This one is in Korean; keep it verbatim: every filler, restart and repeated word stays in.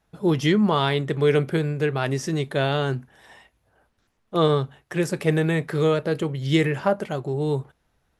Would you mind? 뭐 이런 표현들 많이 쓰니까, 어, 그래서 걔네는 그거 갖다 좀 이해를 하더라고.